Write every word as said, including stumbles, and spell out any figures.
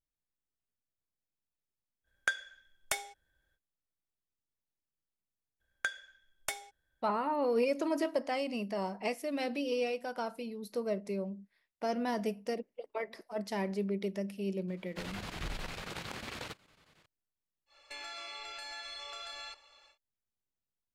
वाह, ये तो मुझे पता ही नहीं था। ऐसे मैं भी एआई का काफी यूज तो करती हूँ, पर मैं अधिकतर क्लॉट और चैट जीपीटी तक ही लिमिटेड हूँ।